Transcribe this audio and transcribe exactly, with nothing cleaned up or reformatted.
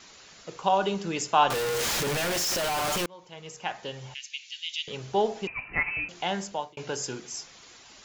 According to his father, the Marist table tennis captain has been diligent in both his academic and sporting pursuits.